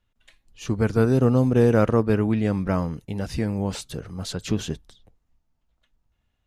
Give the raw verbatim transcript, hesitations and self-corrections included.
Su verdadero nombre era Robert William Brown, y nació en Worcester, Massachusetts.